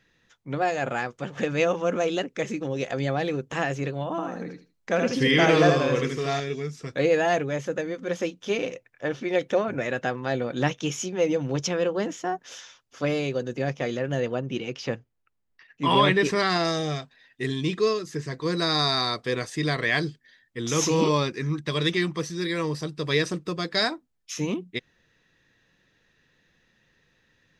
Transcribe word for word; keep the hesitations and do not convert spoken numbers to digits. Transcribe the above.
No me agarraba por hueveo por bailar, casi como que a mi mamá le gustaba decir como, oh, cabrón, sí, está pero bailando por así. Eso da vergüenza. Oye, da vergüenza también, pero ¿sabes qué? Al fin y al cabo no era tan malo. La que sí me dio mucha vergüenza fue cuando teníamos que bailar una de One Direction. Y Oh, teníamos en que... esa. El Nico se sacó la. Pero así la real. El ¿Sí? loco. en- ¿Te acordás que hay un pasito que era un salto para allá, salto para acá? ¿Sí?